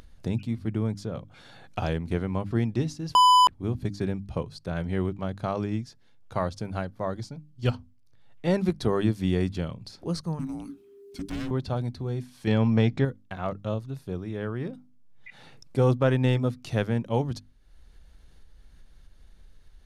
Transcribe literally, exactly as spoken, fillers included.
Thank you for doing so. I am Kevin Mumphrey, and this is We'll Fix It in Post. I'm here with my colleagues, Karsten Hype Farguson. Yeah. And Victoria V A Jones. What's going on? Today we're talking to a filmmaker out of the Philly area. Goes by the name of Kevin Overton.